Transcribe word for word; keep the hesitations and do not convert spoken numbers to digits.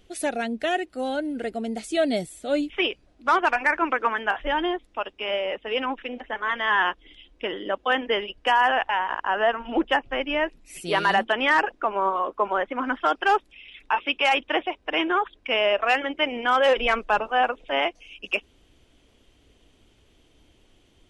Vamos a arrancar con recomendaciones hoy. Sí, vamos a arrancar con recomendaciones porque se viene un fin de semana que lo pueden dedicar a, a ver muchas series sí. y a maratonear, como, como decimos nosotros. Así que hay tres estrenos que realmente no deberían perderse y que